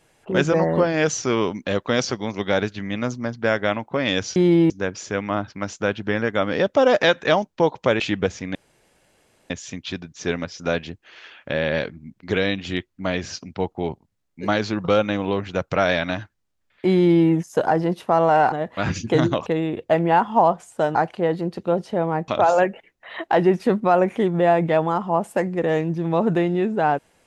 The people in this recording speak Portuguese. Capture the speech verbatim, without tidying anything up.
Mas eu não Quebec. conheço, é, eu conheço alguns lugares de Minas, mas B H eu não conheço. Deve ser uma, uma cidade bem legal. E é, pare- é, é um pouco parecida, assim, né, nesse sentido de ser uma cidade é, grande, mas um pouco mais urbana e longe da praia, né? Isso, a gente fala, né, Mas que, a gente- não. que é minha roça, né? Aqui a gente gosta de chamar, que Nossa. fala, que- a gente fala que B H é uma roça grande, modernizada.